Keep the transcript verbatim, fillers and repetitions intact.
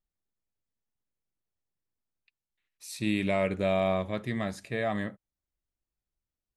Sí, la verdad, Fátima, es que a mí,